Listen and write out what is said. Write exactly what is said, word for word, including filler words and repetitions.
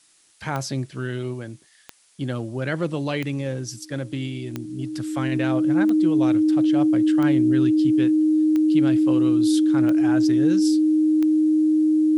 passing through, and you know, whatever the lighting is, it's going to be, and need to find out. And I don't do a lot of touch up. I try and really keep it, keep my photos kind of as is.